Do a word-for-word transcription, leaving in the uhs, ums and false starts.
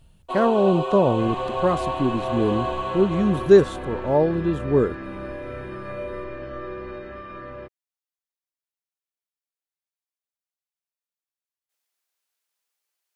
Carol and Thong with the prosecutor's men will use this for all it is worth.